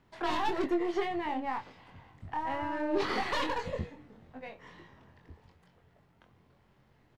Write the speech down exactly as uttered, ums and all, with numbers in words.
Vraag moeten beginnen. Ja. Um. Oké. Okay.